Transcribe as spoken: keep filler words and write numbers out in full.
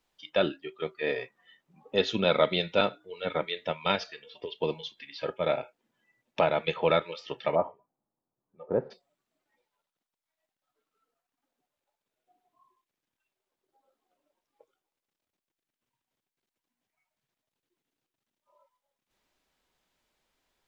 digital. Yo creo que es una herramienta, una herramienta más que nosotros podemos utilizar para, para mejorar nuestro trabajo, ¿no crees?